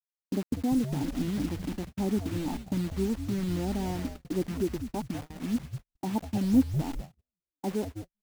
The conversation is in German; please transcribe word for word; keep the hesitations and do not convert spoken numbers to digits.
Und das Gefährliche an ihm, und das unterscheidet ihn auch von so vielen Mördern, über die wir gesprochen haben, er hat kein Muster. Also